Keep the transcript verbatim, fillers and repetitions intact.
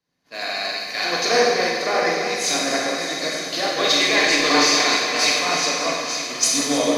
Potrebbe entrare in Nizza nella catena Carticchiata. Puoi spiegarti come si fa? Si passa proprio, si muove.